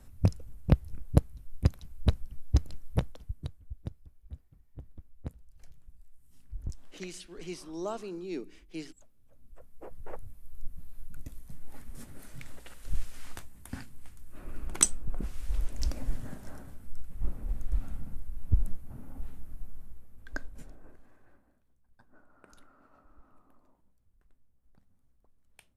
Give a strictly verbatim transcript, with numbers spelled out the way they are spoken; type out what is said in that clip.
He's, he's loving you. He's